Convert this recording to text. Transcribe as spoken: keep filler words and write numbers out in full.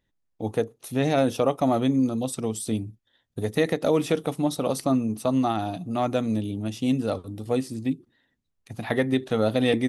وكانت فيها شراكة ما بين مصر والصين. فكانت هي كانت أول شركة في مصر أصلا تصنع النوع ده من الماشينز أو الديفايسز دي. كانت الحاجات دي بتبقى غالية